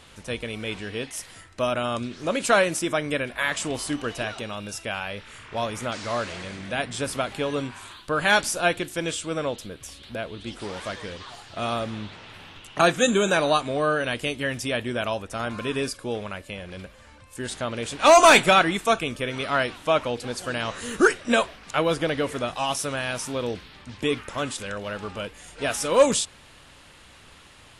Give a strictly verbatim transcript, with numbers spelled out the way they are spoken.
to take any major hits. But um, let me try and see if I can get an actual super attack in on this guy while he's not guarding. And that just about killed him. Perhaps I could finish with an ultimate. That would be cool if I could. Um, I've been doing that a lot more, and I can't guarantee I do that all the time, but it is cool when I can. And fierce combination. Oh my god, are you fucking kidding me? Alright, fuck ultimates for now. No, I was gonna go for the awesome-ass little big punch there or whatever, but yeah, so, oh sh